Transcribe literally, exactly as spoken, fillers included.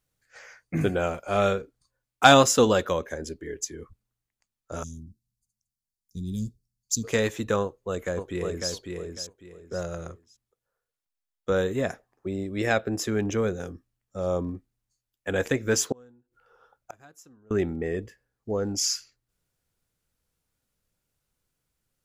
But no, uh, I also like all kinds of beer too. Um, and you know, it's okay if you don't like I P As. Like I P As. Uh, but yeah, we, we happen to enjoy them. Um, and I think this one, I've had some really mid ones.